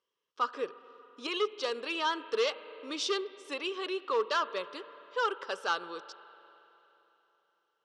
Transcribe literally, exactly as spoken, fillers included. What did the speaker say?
فخر ییٚلہِ چندریان ترٛے مشن سری ہری کوٹا پٮ۪ٹھٕ ہیوٚر کھسان وُچھ۔